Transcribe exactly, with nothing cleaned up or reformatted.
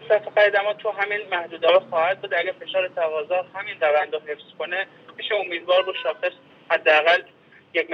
صرف خریدما تو همین محدوده‌ها خواهد بود. اگه فشار تقاضا همین روند رو حفظ کنه میشه امیدوار با شاخص حداقل